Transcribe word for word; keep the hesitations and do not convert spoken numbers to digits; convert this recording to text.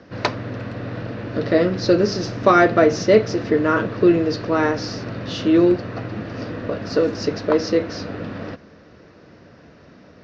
Okay, so this is five by six if you're not including this glass shield, but so it's six by six.